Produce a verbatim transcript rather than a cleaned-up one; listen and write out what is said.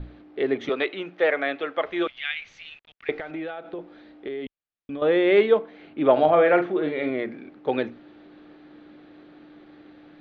elecciones internas dentro del partido. Ya hay cinco precandidatos, eh, uno de ellos, y vamos a ver al, en el, con el